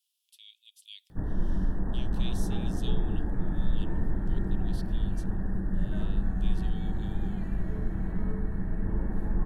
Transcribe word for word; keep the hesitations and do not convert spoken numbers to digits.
to, it looks like, U K C Zone one, Brooklyn, Wisconsin. Uh, these are uh,